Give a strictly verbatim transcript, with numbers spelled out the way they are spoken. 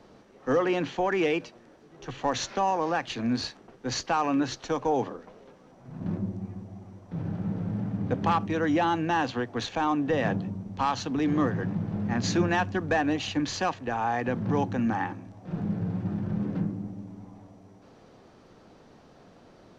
Early in forty-eight, to forestall elections, the Stalinists took over. The popular Jan Masaryk was found dead, possibly murdered, and soon after Beneš himself died a broken man.